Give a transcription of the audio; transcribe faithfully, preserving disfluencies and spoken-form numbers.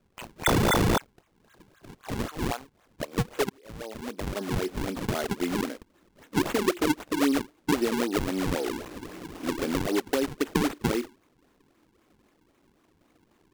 element of enlightenment by the unit, which indicates the unit within the living mode. You can now replace the first place